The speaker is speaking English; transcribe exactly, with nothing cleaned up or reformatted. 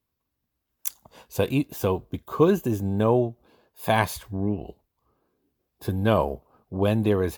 So, so because there's no fast rule to know when there is